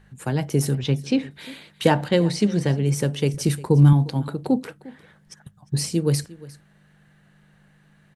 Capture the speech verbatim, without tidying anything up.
Voilà tes objectifs. Puis après aussi, vous avez les objectifs communs en tant que couple. Aussi, où est-ce que